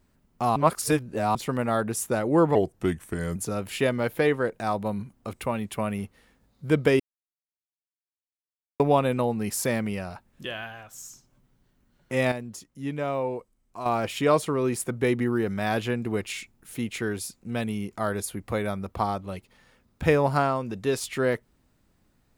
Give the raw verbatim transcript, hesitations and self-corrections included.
Uh, amongst the albums from an artist that we're both big fans of. She had my favorite album of twenty twenty, The Bass, the one and only Samia. Yes. And, you know, uh, she also released The Baby Reimagined, which features many artists we played on the pod, like Palehound, The District,